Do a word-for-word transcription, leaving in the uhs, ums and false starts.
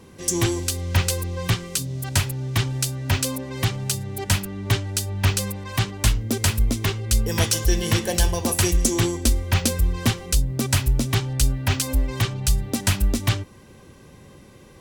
Emachiteni heka namba bafetu